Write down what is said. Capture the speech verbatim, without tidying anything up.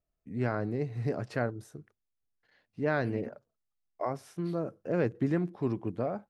Yani açar mısın? Yani aslında evet, bilim kurguda